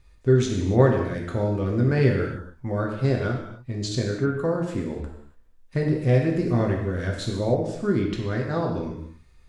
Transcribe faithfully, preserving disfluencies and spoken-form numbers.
Thursday morning I called on the mayor, Mark Hanna, and Senator Garfield, and added the autographs of all three to my album.